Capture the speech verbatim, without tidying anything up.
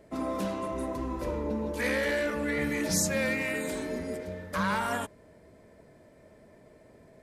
They're really saying